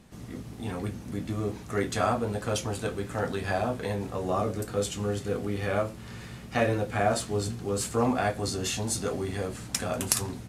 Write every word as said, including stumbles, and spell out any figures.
you know, we, we do a great job in the customers that we currently have, and a lot of the customers that we have had in the past was, was from acquisitions that we have gotten from